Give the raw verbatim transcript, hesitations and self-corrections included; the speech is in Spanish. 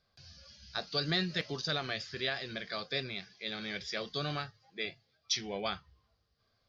Actualmente cursa la maestría en Mercadotecnia en la Universidad Autónoma de Chihuahua.